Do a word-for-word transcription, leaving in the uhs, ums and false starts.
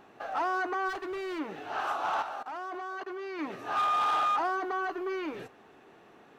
आम आदमी, आम आदमी, आम आदमी।